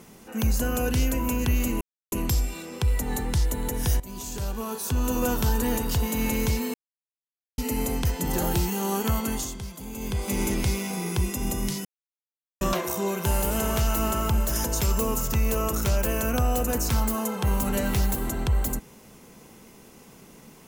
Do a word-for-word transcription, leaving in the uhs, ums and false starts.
میذاری میری این شبا تو بغل کی داری آرامش میگیری خوردم تو گفتی آخر رابطمونه